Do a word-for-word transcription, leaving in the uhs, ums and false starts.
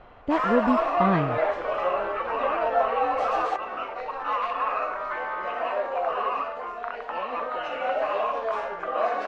That will be fine.